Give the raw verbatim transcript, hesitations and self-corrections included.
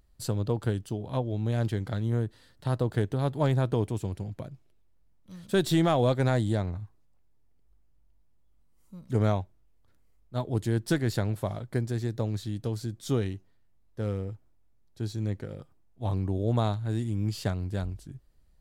什么都可以做啊，我没安全感，因为他都可以，他万一他都有做什么怎么办？嗯，所以起码我要跟他一样啊，嗯，有没有？那我觉得这个想法跟这些东西都是最的，就是那个网罗吗？还是影响这样子？